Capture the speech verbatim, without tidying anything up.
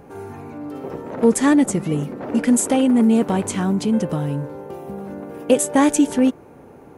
Alternatively, you can stay in the nearby town Jindabyne. It's thirty-three